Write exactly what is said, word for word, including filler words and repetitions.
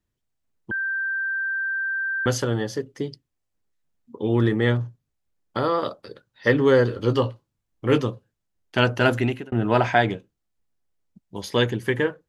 مثلا يا ستي، قولي مية. اه حلو يا رضا، رضا. تلات آلاف جنيه كده من ولا حاجة. وصلك الفكرة؟